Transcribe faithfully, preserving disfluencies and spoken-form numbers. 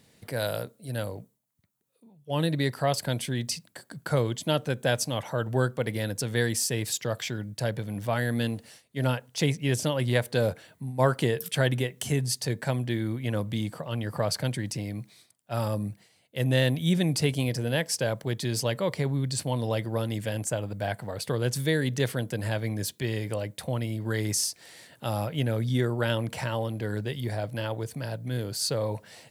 like, uh, you know, wanting to be a cross-country t- coach, not that that's not hard work, but again, it's a very safe, structured type of environment. You're not chasing, it's not like you have to market, try to get kids to come to, you know, be on your cross-country team. Um, and then even taking it to the next step, which is like, okay, we would just want to like run events out of the back of our store. That's very different than having this big, like twenty race, uh, you know, year-round calendar that you have now with Mad Moose. So